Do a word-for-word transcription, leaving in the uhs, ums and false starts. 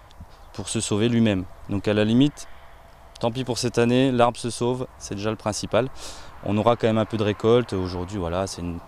pour se sauver lui-même. Donc à la limite, tant pis pour cette année, l'arbre se sauve, c'est déjà le principal. On aura quand même un peu de récolte. Aujourd'hui, voilà, c'est une